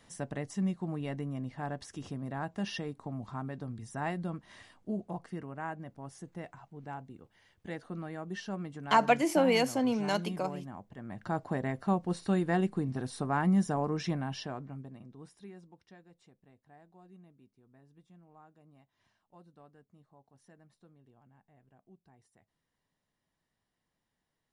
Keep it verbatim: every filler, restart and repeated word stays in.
sa predsjednikom Ujedinjenih Arapskih Emirata šejkom Muhamedom bin Zayedom u okviru radne posete Abu Dabiju. Prethodno je obišao međunarodni samin na vojne opreme. Kako je rekao, postoji veliko interesovanje za oružje naše odbrambene industrije, zbog čega će pre kraja godine biti obezbeđeno ulaganje od dodatnih oko sedamsto miliona evra u taj sektor.